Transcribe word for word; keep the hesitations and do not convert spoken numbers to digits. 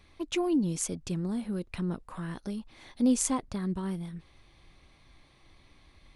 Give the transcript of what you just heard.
"I join you," said Dimmler, who had come up quietly, and he sat down by them.